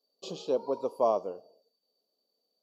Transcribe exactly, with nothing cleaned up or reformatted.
Relationship with the Father.